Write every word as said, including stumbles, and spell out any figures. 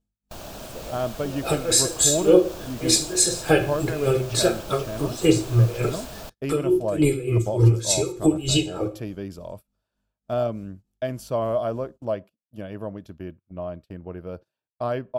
Um, but you can record it, you can program it to change the channels, channel, even if like the box is off kind of thing, or the T V's off. Um, and so I looked like, you know, everyone went to bed nine, ten, whatever. I,